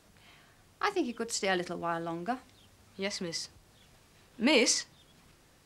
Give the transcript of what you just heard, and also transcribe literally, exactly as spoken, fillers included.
I think you could stay a little while longer. Yes, miss. Miss?